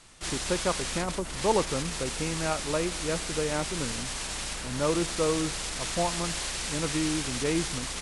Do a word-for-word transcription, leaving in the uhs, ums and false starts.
to pick up a campus bulletin. They came out late yesterday afternoon and noticed those appointments, interviews, engagements